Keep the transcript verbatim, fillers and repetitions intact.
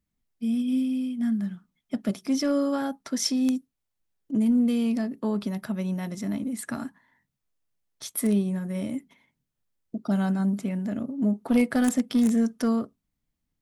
ええ、なんだろう。やっぱ陸上は年、年齢が大きな壁になるじゃないですか。きついので、だからなんて言うんだろう。もうこれから先ずっと